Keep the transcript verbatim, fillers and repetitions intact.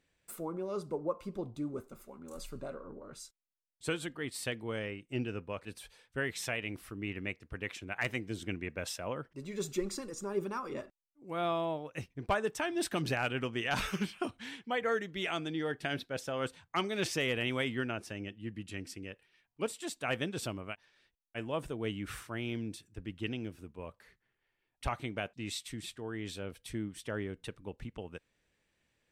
formulas, but what people do with the formulas, for better or worse. So it's a great segue into the book. It's very exciting for me to make the prediction that I think this is going to be a bestseller. Did you just jinx it? It's not even out yet. Well, by the time this comes out, it'll be out. It might already be on the New York Times bestsellers. I'm going to say it anyway. You're not saying it. You'd be jinxing it. Let's just dive into some of it. I love the way you framed the beginning of the book, talking about these two stories of two stereotypical people that